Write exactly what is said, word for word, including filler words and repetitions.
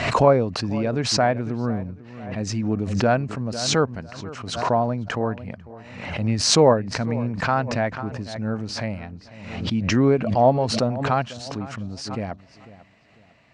coiled to the other side of the room, as he would have done from a serpent which was crawling toward him, and his sword coming in contact with his nervous hand, he drew it almost unconsciously from the scabbard.